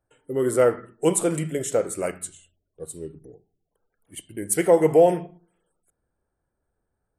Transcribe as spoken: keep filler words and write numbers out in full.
immer gesagt, unsere Lieblingsstadt ist Leipzig. Da sind wir geboren. Ich bin in Zwickau geboren.